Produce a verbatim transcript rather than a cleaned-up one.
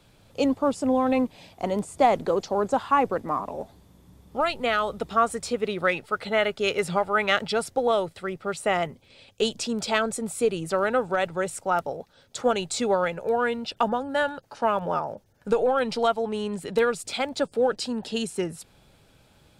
in-person learning and instead go towards a hybrid model. Right now, the positivity rate for Connecticut is hovering at just below three percent. eighteen towns and cities are in a red risk level. twenty-two are in orange, among them Cromwell. The orange level means there's ten to fourteen cases